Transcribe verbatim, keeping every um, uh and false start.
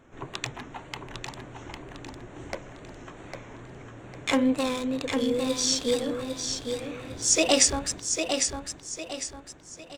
And then the viewers here, say Xbox, say Xbox, say Xbox, say Xbox.